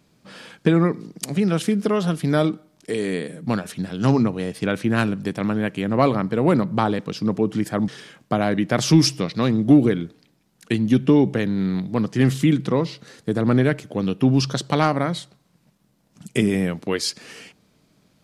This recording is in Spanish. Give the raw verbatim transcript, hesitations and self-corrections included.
Pero, en fin, los filtros al final... Eh, bueno, al final, no, no voy a decir al final de tal manera que ya no valgan, pero bueno, vale, pues uno puede utilizar para evitar sustos, ¿no? En Google, en YouTube, en bueno, tienen filtros de tal manera que cuando tú buscas palabras, eh, pues